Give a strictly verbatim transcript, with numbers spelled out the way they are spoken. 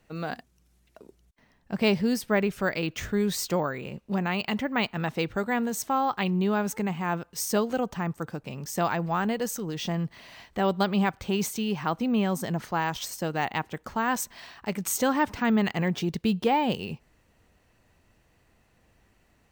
Um, okay, who's ready for a true story? When I entered my M F A program this fall, I knew I was going to have so little time for cooking, so I wanted a solution that would let me have tasty, healthy meals in a flash so that after class, I could still have time and energy to be gay.